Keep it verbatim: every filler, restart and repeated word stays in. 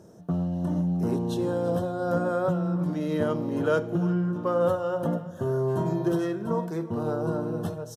Échame a mí la culpa de lo que pasa.